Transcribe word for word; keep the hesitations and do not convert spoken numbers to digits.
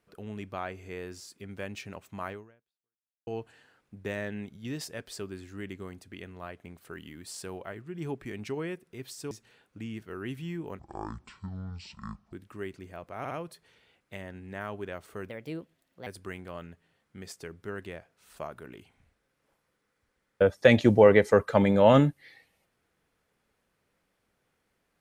only by his invention of MyoReps, then this episode is really going to be enlightening for you. So I really hope you enjoy it. If so, leave a review on iTunes. It would greatly help out. And now, without further ado, let's bring on Mister Børge Fagerli. Uh, thank you, Børge, for coming on.